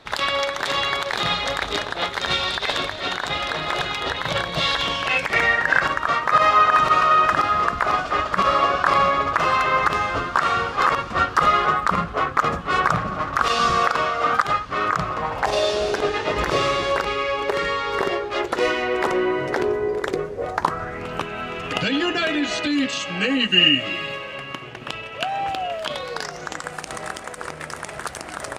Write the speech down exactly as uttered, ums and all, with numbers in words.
The United States Navy.